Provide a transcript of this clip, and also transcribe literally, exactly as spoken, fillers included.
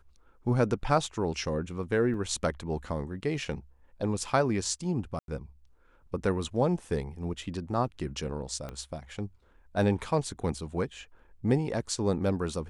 who had the pastoral charge of a very respectable congregation, and was highly esteemed by them. But there was one thing in which he did not give general satisfaction, and in consequence of which many excellent members of